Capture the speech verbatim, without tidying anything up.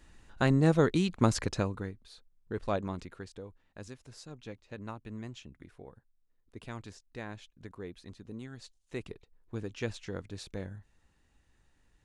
"I never eat muscatel grapes," replied Monte Cristo, as if the subject had not been mentioned before. The Countess dashed the grapes into the nearest thicket with a gesture of despair.